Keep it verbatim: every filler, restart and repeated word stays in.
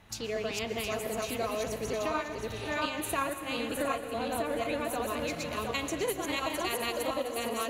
cheater brand, and I asked them two dollars for the jar and sour cream because I love sour cream so much. And to this, I also add that little bit of